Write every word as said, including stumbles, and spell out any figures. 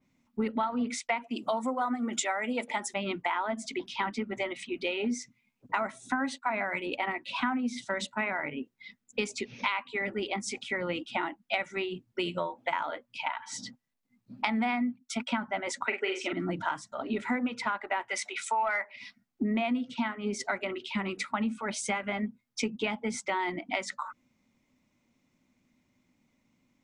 We, while we expect the overwhelming majority of Pennsylvania ballots to be counted within a few days, our first priority and our county's first priority is to accurately and securely count every legal ballot cast, and then to count them as quickly as humanly possible. You've heard me talk about this before. Many counties are going to be counting twenty-four seven to get this done as quickly